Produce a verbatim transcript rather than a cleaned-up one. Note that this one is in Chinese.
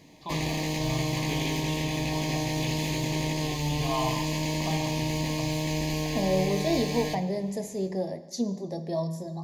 做起来呢，比较宽容一些吧。呃，我觉得以后反正这是一个进步的标志嘛。